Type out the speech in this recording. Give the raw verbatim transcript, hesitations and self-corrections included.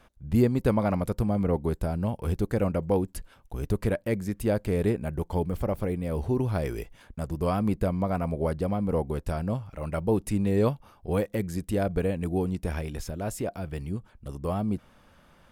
Thiĩ mita magana matatũ ma mĩrongo ĩtano ũhĩtũke roundabout kũhĩtũkĩra exit ya kerĩ na ndũkaume barabara-inĩ ya Uhuru Highway, na thutha wa mita magana mũgwanja ma mĩrongo ĩtano roundabout-inĩ ĩyo woe exit ya mbere nĩguo ũnyite Haile Selassie Avenue, na thutha wa mita